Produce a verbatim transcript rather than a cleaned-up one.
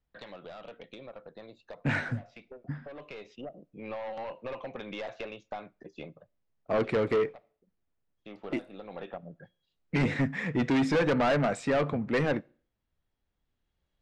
que me volvieron a repetir, me repetían y así que todo lo que decían no, no lo comprendía así al instante siempre. Ok, ok. Si fuera a decirlo numéricamente. Y, y tuviste una llamada demasiado compleja.